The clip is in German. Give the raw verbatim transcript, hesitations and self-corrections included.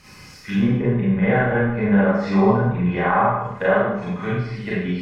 fliegen in mehreren Generationen im Jahr und werden zum künstlichen Licht